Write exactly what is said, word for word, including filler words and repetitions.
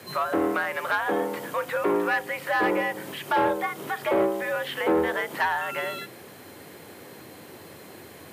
Folgt meinem Rat und tut, was ich sage. Spart etwas Geld für schlechtere Tage.